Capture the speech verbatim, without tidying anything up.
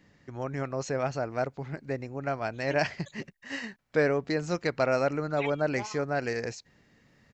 Demonio no se va a salvar por- de ninguna manera, pero pienso que para darle una buena lección al